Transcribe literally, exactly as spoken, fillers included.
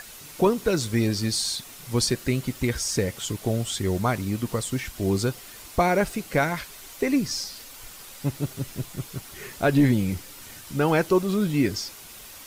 Quantas vezes você tem que ter sexo com o seu marido, com a sua esposa, para ficar feliz? Adivinhe, não é todos os dias.